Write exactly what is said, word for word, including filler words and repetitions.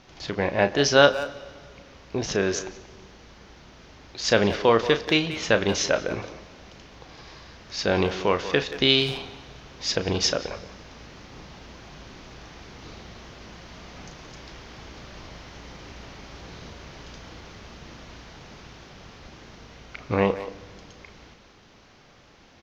So we're going to add this up. This is seventy-four fifty, seventy-seven. seventy-four fifty, seventy-seven. Right.